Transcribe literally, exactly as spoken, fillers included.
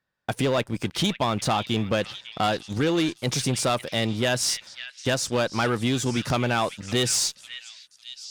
I feel like we could keep on talking, but uh, really interesting stuff. And yes, guess what? My reviews will be coming out this